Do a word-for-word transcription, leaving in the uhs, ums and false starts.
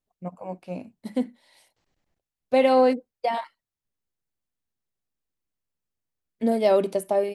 ¿no? Como que, pero ya, no, ya ahorita está